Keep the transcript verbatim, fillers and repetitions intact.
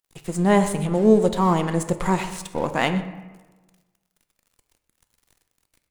If is nursing him all the time and is depressed, poor thing.